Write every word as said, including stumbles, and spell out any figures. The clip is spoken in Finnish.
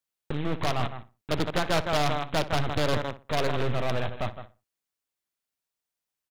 mukana. Mä tykkään käyttää, käyttää ihan perus kaljun lisäravinetta.